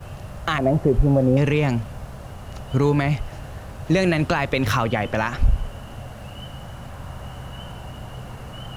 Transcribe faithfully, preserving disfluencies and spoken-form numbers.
อ่านหนังสือพิมพ์วันนี้เรื่องรู้ไหมเรื่องนั้นกลายเป็นข่าวใหญ่ไปละ